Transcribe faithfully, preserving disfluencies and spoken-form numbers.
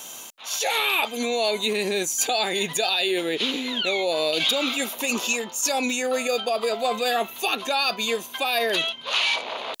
Stop! Oh, yeah, sorry, diary. Oh, dump your thing here, some area, fuck up, you're fired.